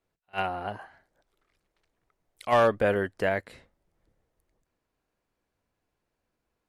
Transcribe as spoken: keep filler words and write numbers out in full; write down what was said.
uh, are a better deck.